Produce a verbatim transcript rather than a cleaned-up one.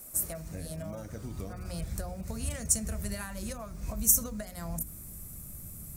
Ostia un pochino. Eh, manca tutto? Ammetto, un pochino il centro federale. Io ho vissuto bene a Ostia.